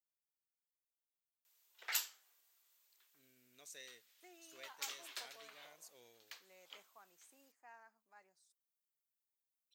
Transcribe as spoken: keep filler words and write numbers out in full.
No sé, sí, suéteres, cardigans o... Le tejo a mis hijas varios